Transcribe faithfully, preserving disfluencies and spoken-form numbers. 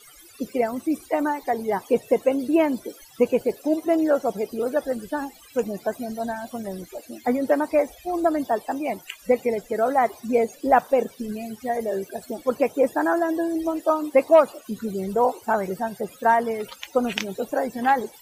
y crea un sistema de calidad que esté pendiente de que se cumplen los objetivos de aprendizaje, pues no está haciendo nada con la educación. Hay un tema que es fundamental también, del que les quiero hablar, y es la pertinencia de la educación, porque aquí están hablando de un montón de cosas, incluyendo saberes ancestrales, conocimientos tradicionales,